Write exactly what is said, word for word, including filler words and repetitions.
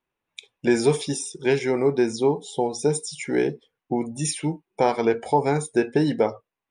Les offices régionaux des eaux sont institués ou dissous par les provinces des Pays-Bas.